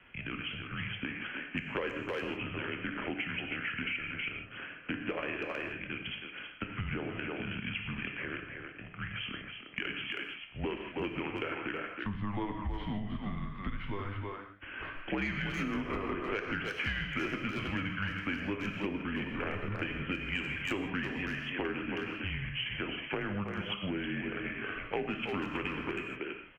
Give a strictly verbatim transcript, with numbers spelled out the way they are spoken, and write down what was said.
You notice in Greece, they, they pride themselves in their, their cultures and their traditions, and their diet, diet, you know, just the food element is, is really apparent in Greece. Yeah, I just, I just love, love going back there. Back there. Is there a lot of food at the finish line? Plenty of food. Uh, in fact, there's two. Uh, this is where the Greeks, they love to celebrate uh, things, and you know, celebrate the Greeks part of it. Huge, you know, firework display, all this sort of running around.